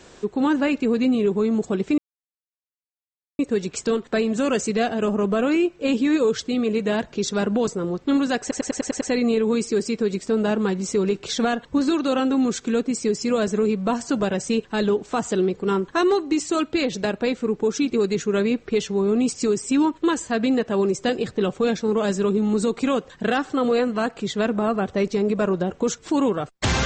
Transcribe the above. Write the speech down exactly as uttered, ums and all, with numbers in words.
حکومت و اتحادیه نیروهای مخالفین تاجیکستان به امضا رسیده راه را برای احیای آشتی ملی در کشور باز نمود. امروز اکثر نیروهای سیاسی تاجیکستان در مجلس عالی کشور حضور دارند و مشکلات سیاسی را از راه بحث و بررسی حل و فصل میکنند. اما بیست سال پیش در پی فروپاشی اتحادیه شوروی پیشوایان سیاسی و مذهبی نتوانستند اختلافاتشان را از راه مذاکرات رفع نمایند و کشور به ورطه جنگ برادرکش فرو رفت.